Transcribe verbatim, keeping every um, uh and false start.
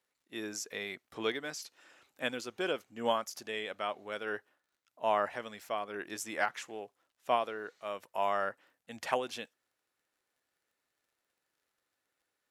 is a polygamist, and there's a bit of nuance today about whether our Heavenly Father is the actual Father of our intelligent